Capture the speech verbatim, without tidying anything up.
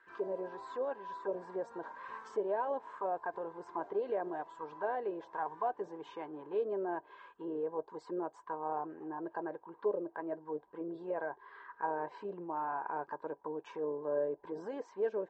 Кинорежиссер, режиссер известных сериалов, которые вы смотрели, а мы обсуждали, и «Штрафбат», и «Завещание Ленина», и вот восемнадцатого на канале «Культура» наконец будет премьера фильма, который получил и призы, свежего